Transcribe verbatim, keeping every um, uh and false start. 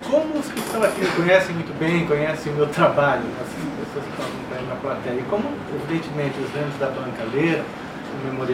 Como os que estão aqui conhecem muito bem, conhecem o meu trabalho, as pessoas que estão acompanhando na plateia, e como, evidentemente, os membros da Bancaleira, o Memorial